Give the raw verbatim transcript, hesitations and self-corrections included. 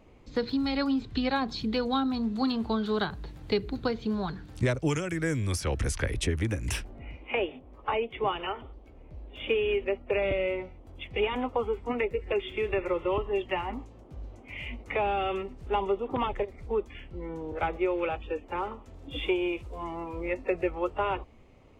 Să fii mereu inspirat și de oameni buni înconjurat. Te pupă, Simona. Iar urările nu se opresc aici, evident. Hei, aici Oana. Și despre Ciprian nu pot să spun decât că îl știu de vreo douăzeci de ani. Că l-am văzut cum a crescut radioul acesta și cum este devotat